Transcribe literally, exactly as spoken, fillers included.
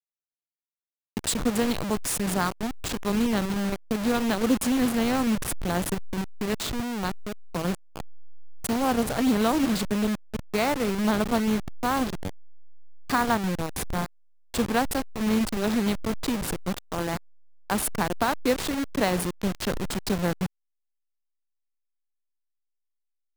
Przechodzenie obok sezamu przypomina mi, jak chodziłam na urodziny znajomych z klasy w tym pierwszym masie w Polsce. Cała rozanielona, że będą burgery i malowanie twarzy. Hala mi rosła. Przywraca w pamięci łożenie po chipsy po szkole, a skarpa pierwszej imprezy, pierwsze uczuciowe